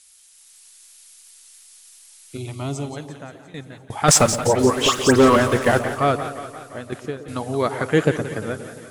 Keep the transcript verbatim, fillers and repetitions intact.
لماذا وأنت تعرفين أنه حسن وهو كذا، وعندك اعتقاد وعندك فهم أنه هو حقيقة كذا؟